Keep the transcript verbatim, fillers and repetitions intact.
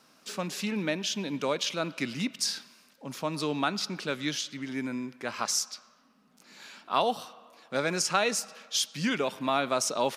Von vielen Menschen in Deutschland geliebt und von so manchen Klavierspielerinnen gehasst. Auch, weil wenn es heißt, spiel doch mal was auf